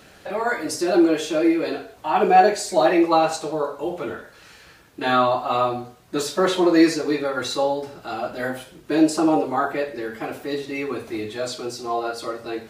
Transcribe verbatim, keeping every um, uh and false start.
Instead, I'm going to show you an automatic sliding glass door opener. Now, um, this is the first one of these that we've ever sold. Uh, there have been some on the market. They're kind of fidgety with the adjustments and all that sort of thing.